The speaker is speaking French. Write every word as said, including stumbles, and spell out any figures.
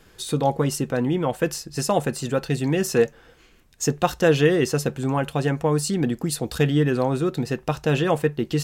ce dans quoi il s'épanouit. Mais en fait, c'est ça, en fait, si je dois te résumer, c'est, c'est de partager, et ça, c'est plus ou moins le troisième point aussi, mais du coup, ils sont très liés les uns aux autres, mais c'est de partager, en fait, les questions